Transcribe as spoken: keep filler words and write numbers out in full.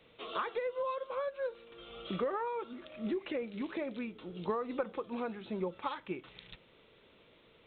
I gave you all them hundreds. Girl, you can't, you can't be, girl, you better put them hundreds in your pocket.